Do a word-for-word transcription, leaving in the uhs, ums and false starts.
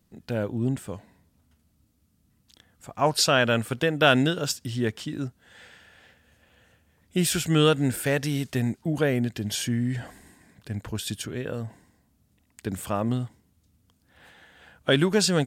der er udenfor. For outsideren, for den, der er nederst i hierarkiet. Jesus møder den fattige, den urene, den syge, den prostituerede, den fremmede. Og i Lukas